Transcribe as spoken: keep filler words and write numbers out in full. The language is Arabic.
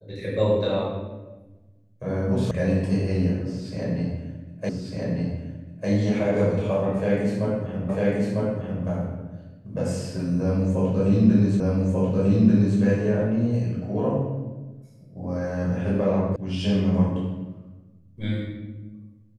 بتحبها وبتلعبها؟ آه، بص كانت ايه هي بس يعني بس يعني اي حاجة بتحرك فيها جسمك بحبها فيها جسمك بحبها. بس المفضلين بالنسبة المفضلين بالنسبة لي يعني الكورة، وبحب ألعب والجيم برضو. مم.